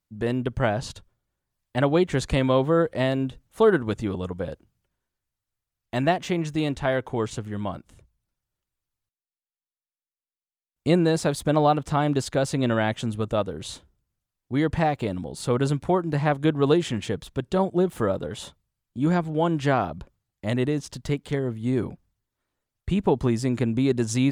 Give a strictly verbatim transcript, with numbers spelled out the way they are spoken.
been depressed, and a waitress came over and flirted with you a little bit. And that changed the entire course of your month. In this, I've spent a lot of time discussing interactions with others. We are pack animals, so it is important to have good relationships, but don't live for others. You have one job, and it is to take care of you. People-pleasing can be a disease